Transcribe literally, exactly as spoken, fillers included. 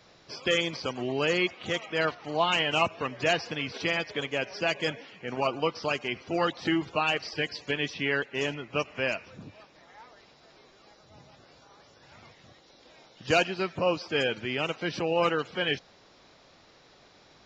Stain, some late kick there flying up from Destiny's Chance, going to get second in what looks like a four two five six finish here in the fifth. Judges have posted the unofficial order finish.